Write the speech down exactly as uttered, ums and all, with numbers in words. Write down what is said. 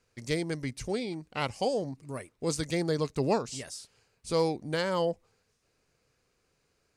The game in between at home right. was the game they looked the worst. Yes. So now